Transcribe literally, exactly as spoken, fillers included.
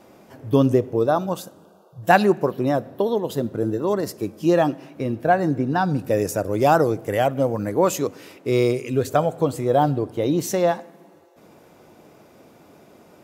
donde podamos darle oportunidad a todos los emprendedores que quieran entrar en dinámica de desarrollar o de crear nuevos negocios. Eh, lo estamos considerando que ahí sea